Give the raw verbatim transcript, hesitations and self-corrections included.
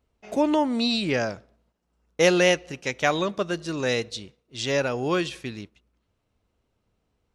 economia elétrica que a lâmpada de L E D gera hoje, Felipe,